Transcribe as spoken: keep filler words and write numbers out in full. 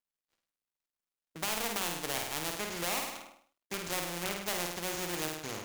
Va romandre en aquest lloc fins al moment de la seva jubilació.